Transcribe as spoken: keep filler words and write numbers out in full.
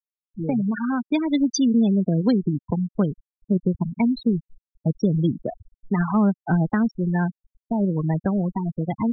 对，然后其实它就是纪念那个卫理公会会就从安树而建立的。然后呃，当时呢，在我们东吴大学的安